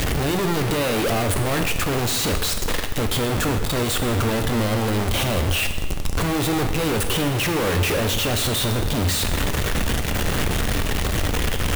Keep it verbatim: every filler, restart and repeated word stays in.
Late in the day of March twenty-sixth, they came to a place where dwelt a man named Hedge, who was in the pay of King George as Justice of the Peace.